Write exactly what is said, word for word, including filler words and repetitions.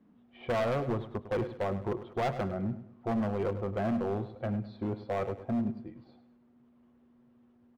Shire was replaced by Brooks Wackerman, formerly of the Vandals, and Suicidal Tendencies.